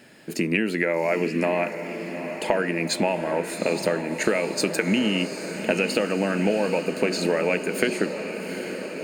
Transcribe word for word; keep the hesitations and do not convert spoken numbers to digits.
fifteen years ago, I was not targeting smallmouth. I was targeting trout. So to me, as I started to learn more about the places where I like to fish